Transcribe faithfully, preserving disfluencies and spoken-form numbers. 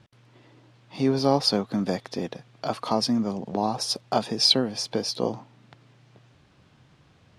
He was also convicted of causing the loss of his service pistol.